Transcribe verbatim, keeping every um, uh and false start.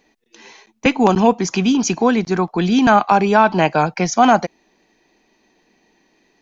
Tegu on hoopiski Viimsi koolitüdruku Liina Ariadnega, kes vanade